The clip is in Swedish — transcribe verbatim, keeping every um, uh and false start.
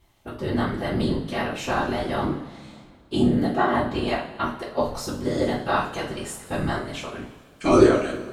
Du nämnde minkar och sjölejon. Innebär det att det också blir en ökad risk för människor? Ja, det gör det.